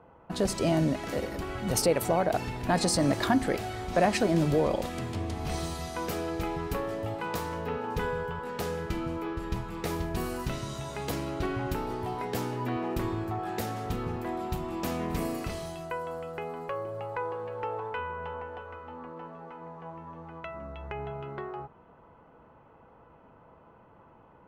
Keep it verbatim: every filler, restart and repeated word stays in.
Not just in the state of Florida, not just in the country, but actually in the world.